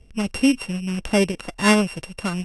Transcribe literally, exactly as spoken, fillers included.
My teacher and I played it for hours at a time.